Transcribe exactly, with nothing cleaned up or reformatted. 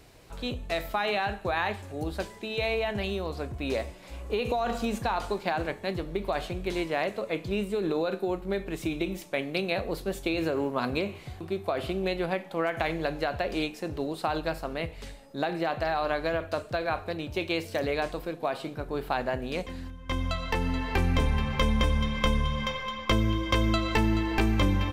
कि F I R quash हो सकती है या नहीं हो सकती है। एक और चीज़ का आपको ख्याल रखना है, जब भी क्वेश्चन के लिए जाए तो एटलीस्ट जो लोअर कोर्ट में प्रोसीडिंग्स पेंडिंग है उसमें स्टे ज़रूर मांगे, क्योंकि क्वेश्चन में जो है थोड़ा टाइम लग जाता है, एक से दो साल का समय लग जाता है, और अगर अब तब तक आपका नीचे केस चलेगा तो फिर क्वेश्चन का कोई फ़ायदा नहीं है।